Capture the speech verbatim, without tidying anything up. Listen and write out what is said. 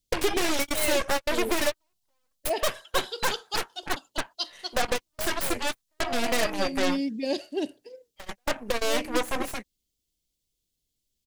Que delícia! Eu tava de virando. Ainda bem que você não seguiu pra mim, né, amiga? Ainda bem que você não seguiu.